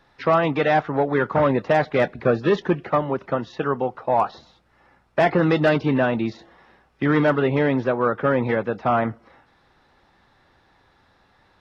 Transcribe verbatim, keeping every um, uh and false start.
try and get after what we are calling the tax gap, because this could come with considerable costs. Back in the mid nineteen nineties, if you remember the hearings that were occurring here at the time,